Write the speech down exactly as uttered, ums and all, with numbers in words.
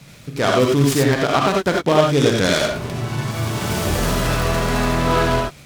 කැබතුසිය හැට අටක් දක්වා ගෙලට